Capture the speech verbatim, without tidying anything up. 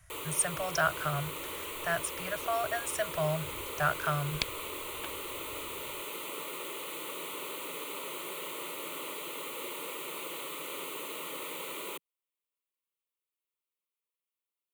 and simple dot com. That's beautiful and simple dot com.